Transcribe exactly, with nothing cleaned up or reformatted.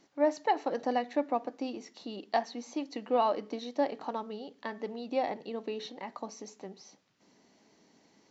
Respect for intellectual property is key as we seek to grow our digital economy and the media and innovation ecosystems.